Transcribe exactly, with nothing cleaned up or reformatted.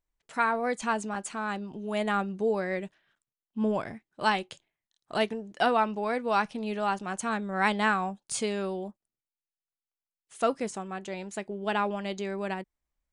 prioritize my time when I'm bored more. Like, like, oh, I'm bored. Well, I can utilize my time right now to focus on my dreams, like what I want to do or what I